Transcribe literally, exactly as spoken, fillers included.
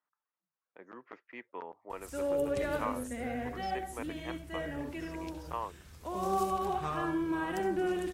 A group of people, one of them with a guitar, were sitting by the campfire, singing songs.